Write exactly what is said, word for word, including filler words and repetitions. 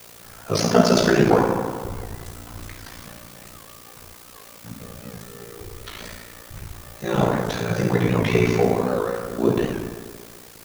So sometimes that's pretty important. Alright, I think we're doing okay for wood.